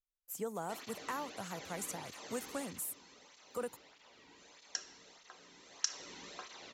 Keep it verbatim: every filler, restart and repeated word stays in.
you'll love without the high price tag with Quince. Go to